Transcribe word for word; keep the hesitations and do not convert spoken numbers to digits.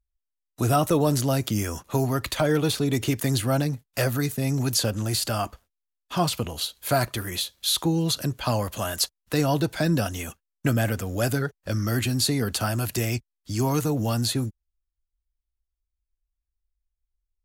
Without the ones like you, who work tirelessly to keep things running, everything would suddenly stop. Hospitals, factories, schools, and power plants, they all depend on you. No matter the weather, emergency, or time of day, you're the ones who...